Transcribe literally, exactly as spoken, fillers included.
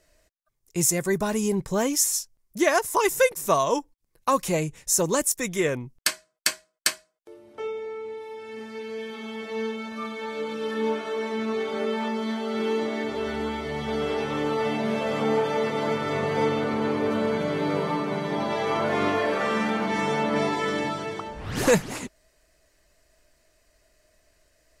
Is everybody in place? Yes, I think so. Okay, so let's begin.